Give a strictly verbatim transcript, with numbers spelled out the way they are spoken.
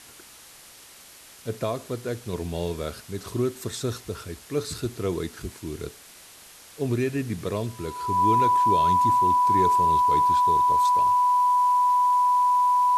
'n taak wat ek normaalweg met groot versigtigheid pligsgetrou uitgevoer het, omrede die brandblik gewoonlik so 'n handjievol tree van ons buitestort afstaan.